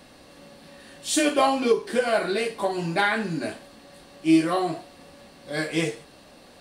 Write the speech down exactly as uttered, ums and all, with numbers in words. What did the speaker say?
Ceux dont le cœur les condamne iront euh, et